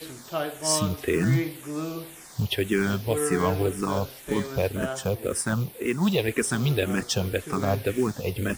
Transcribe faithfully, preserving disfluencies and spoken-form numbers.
szintén. Úgyhogy Baci van hozzá a pont per meccset. Azt hiszem, én úgy emlékeztem, minden meccsen betalált, de volt egy meccs,